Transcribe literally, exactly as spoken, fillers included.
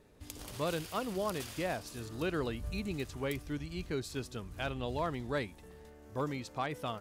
But an unwanted guest is literally eating its way through the ecosystem at an alarming rate. Burmese pythons